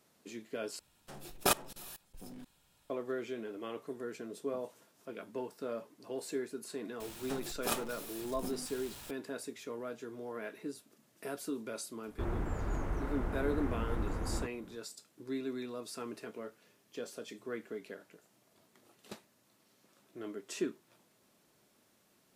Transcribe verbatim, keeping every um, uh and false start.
As you guys, color version and the monochrome version as well. I got both, uh, the whole series of the Saint Nell. Really excited for that. Love this series. Fantastic show. Roger Moore at his absolute best, in my opinion. Even better than Bond as a Saint. Just really, really love Simon Templar. Just such a great, great character. Number two.